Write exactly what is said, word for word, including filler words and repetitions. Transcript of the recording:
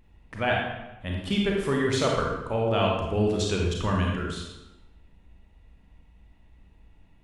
"That, and keep it for your supper," called out the boldest of his tormentors.